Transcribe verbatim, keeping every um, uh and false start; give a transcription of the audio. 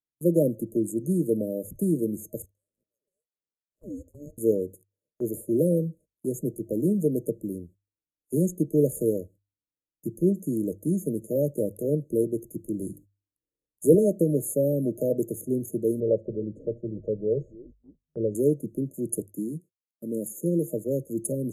וגם טיפול זוגי ומערכתי ומשפחתי ועוד. ובכולם יש מטופלים ומטפלים. ויש טיפול אחר, טיפול קהילתי שנקרא תיאטרון פלייבק טיפולי. זה לא אותו מופע מוכר בתשלום שבאים אליו כדי לדחוף ולהתרגש, אלא זהו טיפול קבוצתי המאפשר לחברי הקבוצה